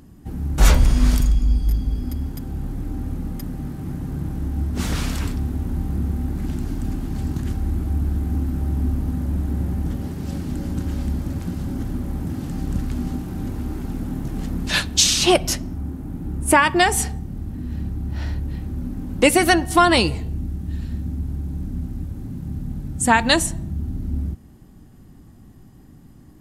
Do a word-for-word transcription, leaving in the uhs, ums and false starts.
Shit! Sadness? This isn't funny. Sadness?